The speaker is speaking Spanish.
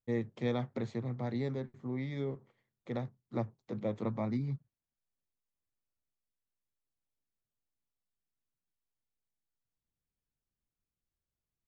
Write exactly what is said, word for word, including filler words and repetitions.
eh, que las presiones varíen del fluido, que las, las temperaturas varíen.